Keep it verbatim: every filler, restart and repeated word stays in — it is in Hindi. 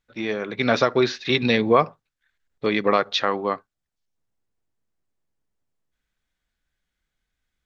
है, लेकिन ऐसा कोई सीन नहीं हुआ। तो ये बड़ा अच्छा हुआ।